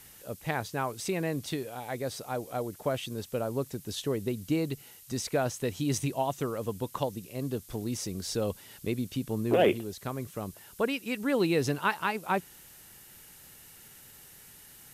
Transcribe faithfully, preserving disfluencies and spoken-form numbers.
uh, passed. Now, C N N, too, I guess I, I would question this, but I looked at the story. They did discuss that he is the author of a book called The End of Policing, so maybe people knew right. where he was coming from. But it, it really is, and I... I, I